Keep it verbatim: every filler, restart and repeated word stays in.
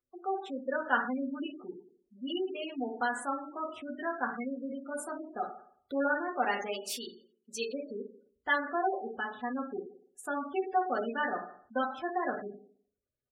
ଏକ କ୍ଷୁଦ୍ର କାହାଣୀ ଗୁଡ଼ିକୁ ଗି ଡେ ମୋପାସଙ୍କ କ୍ଷୁଦ୍ର କାହାଣୀ ଗୁଡ଼ିକ ସହିତ ତୁଳନା କରାଯାଇଛି, ଯେହେତୁ ତାଙ୍କର ଉପାଖ୍ୟାନକୁ ସଂକ୍ଷିପ୍ତ କରିବାର ଦକ୍ଷତା ରହିଛି।